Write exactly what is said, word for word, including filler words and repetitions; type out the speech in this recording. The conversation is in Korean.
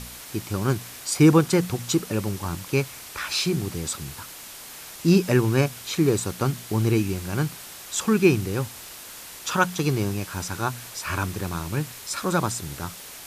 이태원은 세 번째 독집 앨범과 함께 다시 무대에 섭니다. 이 앨범에 실려 있었던 오늘의 유행가는 솔개인데요. 철학적인 내용의 가사가 사람들의 마음을 사로잡았습니다.